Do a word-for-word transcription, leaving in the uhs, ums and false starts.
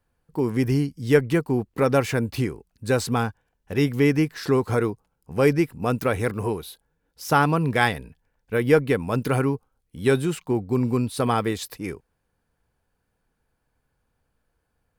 को विधि यज्ञको प्रदर्शन थियो जसमा ऋग्वेदिक श्लोकहरू, वैदिक मन्त्र हेर्नुहोस्, सामन गायन र यज्ञ मन्त्रहरू, यजुसको गुनगुन समावेश थियो।